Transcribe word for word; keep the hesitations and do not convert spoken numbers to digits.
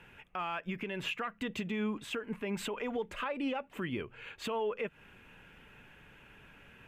Uh, you can instruct it to do certain things, so it will tidy up for you. So if